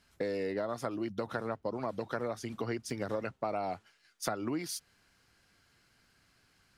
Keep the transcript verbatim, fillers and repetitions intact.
Eh, gana San Luis dos carreras por una, dos carreras, cinco hits sin errores para San Luis.